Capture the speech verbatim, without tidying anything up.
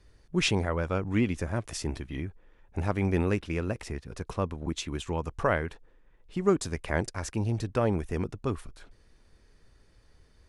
Wishing, however, really to have this interview, and having been lately elected at a club of which he was rather proud, he wrote to the Count asking him to dine with him at the Beaufort.